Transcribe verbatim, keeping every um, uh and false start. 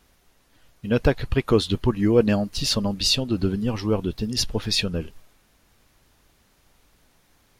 Une attaque précoce de polio anéantit son ambition de devenir joueur de tennis professionnel.